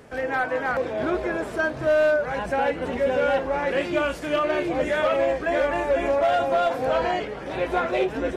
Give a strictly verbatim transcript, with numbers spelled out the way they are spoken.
Look at the center. Right side together. Right. Let's go. Let's go. Let's go. Let's go. Let's go.